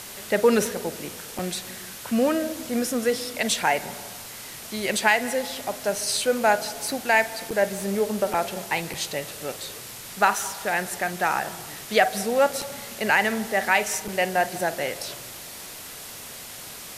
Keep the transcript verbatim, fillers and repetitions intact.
der Bundesrepublik. Und Kommunen, die müssen sich entscheiden. Die entscheiden sich, ob das Schwimmbad zubleibt oder die Seniorenberatung eingestellt wird. Was für ein Skandal. Wie absurd in einem der reichsten Länder dieser Welt.